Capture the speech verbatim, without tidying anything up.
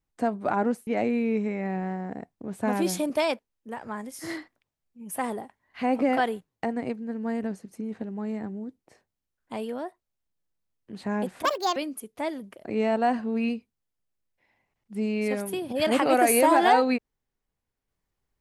طب عروسي اي آه، مفيش مساعدة. هنتات، لا معلش، سهلة. حاجة. فكري. انا ابن المية، لو سبتيني في المية اموت. ايوه. مش عارفة. التلج يا بنتي، التلج. يا لهوي. دي شفتي، هي حاجات الحاجات قريبة السهلة. قوي.